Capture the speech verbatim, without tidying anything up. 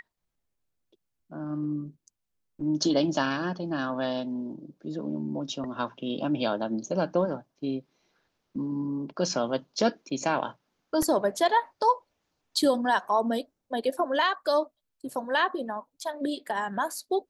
Ờm, chị đánh giá thế nào về ví dụ như môi trường học thì em hiểu là rất là tốt rồi. Thì ừm, cơ sở vật chất thì sao ạ? Cơ sở vật chất á, tốt. Trường là có mấy mấy cái phòng lab cơ. Thì phòng lab thì nó cũng trang bị cả MacBook